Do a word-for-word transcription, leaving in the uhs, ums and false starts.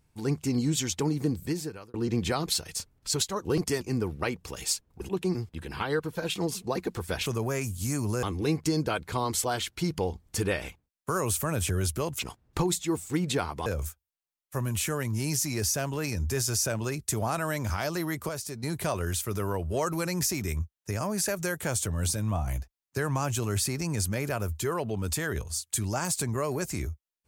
LinkedIn users don't even visit other leading job sites. So start LinkedIn in the right place. With Looking, you can hire professionals like a professional. The way you live. On linkedin.com slash people today. Burrow's furniture is built. Post your free job on Live. From ensuring easy assembly and disassembly to honoring highly requested new colors for their award-winning seating, they always have their customers in mind. Their modular seating is made out of durable materials to last and grow with you.